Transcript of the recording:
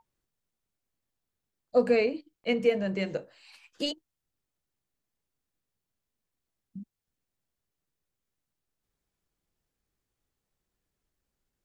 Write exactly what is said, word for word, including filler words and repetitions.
Ok, entiendo, entiendo. Y